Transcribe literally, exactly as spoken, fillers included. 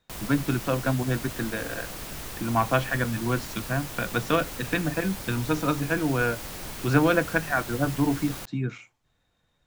وبنته اللي بتقف جنبه هي البت اللي اللي ما اعطاهاش حاجه من الورث، فاهم؟ ف- بس هو الفيلم حلو، المسلسل قصدي حلو و... وزي ما بقول لك فتحي عبد الوهاب دوره فيه خطير.